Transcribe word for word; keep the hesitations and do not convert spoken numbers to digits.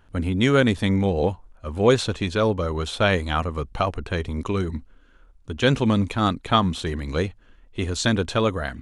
When he knew anything more, a voice at his elbow was saying out of a palpitating gloom, "The gentleman can't come, seemingly. He has sent a telegram."